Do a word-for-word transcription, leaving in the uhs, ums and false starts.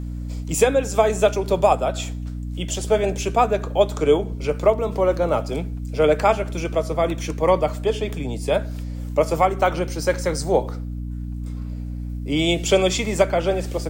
I Semmelweis zaczął to badać i przez pewien przypadek odkrył, że problem polega na tym, że lekarze, którzy pracowali przy porodach w pierwszej klinice, pracowali także przy sekcjach zwłok i przenosili zakażenie z